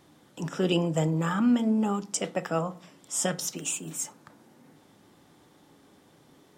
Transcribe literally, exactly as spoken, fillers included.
including the nominotypical subspecies.